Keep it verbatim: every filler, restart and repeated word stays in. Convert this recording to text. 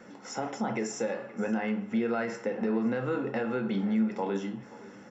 Sometimes I get sad when I realise that there will never ever be new mythology.